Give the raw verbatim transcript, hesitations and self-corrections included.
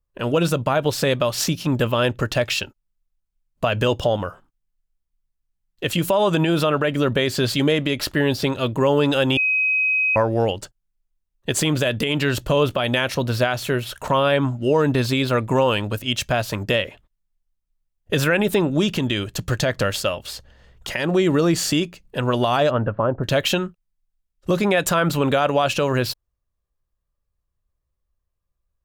And What Does the Bible Say About Seeking Divine Protection? By Bill Palmer. If you follow the news on a regular basis, you may be experiencing a growing unease in our world. It seems that dangers posed by natural disasters, crime, war, and disease are growing with each passing day. Is there anything we can do to protect ourselves? Can we really seek and rely on divine protection? Looking at times when God watched over his